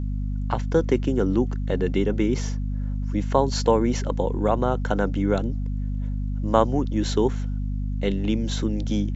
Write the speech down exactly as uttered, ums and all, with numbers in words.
after taking A Look At The Database We found stories about Rama Kannabiran Mahmood Yusof and Lim Sun Gee